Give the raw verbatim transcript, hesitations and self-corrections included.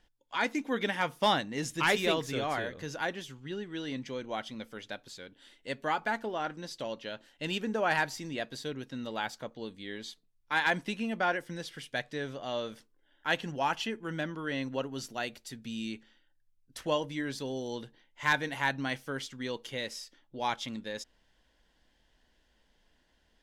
I think we're gonna have fun is the T L D R, because I, I just really really enjoyed watching the first episode. It brought back a lot of nostalgia, and even though I have seen the episode within the last couple of years, I, I'm thinking about it from this perspective of I can watch it remembering what it was like to be twelve years old, haven't had my first real kiss watching this.